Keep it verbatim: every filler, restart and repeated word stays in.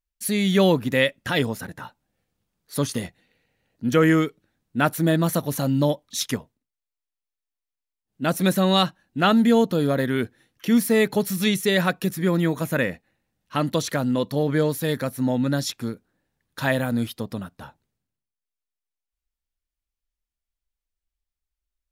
水容疑で逮捕された。そして女優夏目雅子さんの死去。夏目さんは難病と言われる急性骨髄性白血病に侵され、半年間の闘病生活も虚しく帰らぬ人となった。